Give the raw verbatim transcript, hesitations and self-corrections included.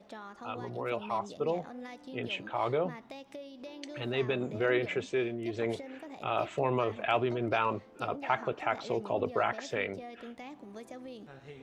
uh, Memorial Hospital in Chicago, and they've been very interested in using a form of albumin-bound uh, paclitaxel called Abraxane.